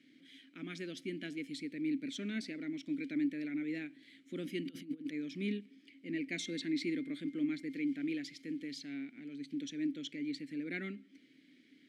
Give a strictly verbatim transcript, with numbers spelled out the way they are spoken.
a más de doscientas diecisiete mil personas. Si hablamos concretamente de la Navidad, fueron ciento cincuenta y dos mil. En el caso de San Isidro, por ejemplo, más de treinta mil asistentes a, a los distintos eventos que allí se celebraron.